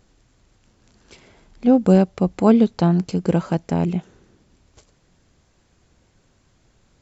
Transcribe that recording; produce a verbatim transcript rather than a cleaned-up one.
любэ по полю танки грохотали